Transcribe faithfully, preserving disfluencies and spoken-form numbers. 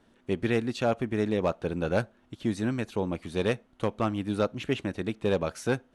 ve bir elli çarpı bir elli ebatlarında da iki yüz yirmi metre olmak üzere toplam yedi yüz altmış beş metrelik dere baksı,